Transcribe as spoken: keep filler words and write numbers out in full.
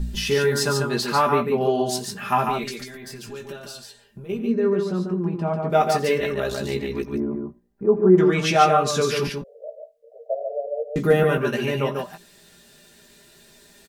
sharing some of his hobby goals and hobby experiences with us. Maybe there was something we talked about today that resonated with you. Feel free to reach out on social Instagram under the handle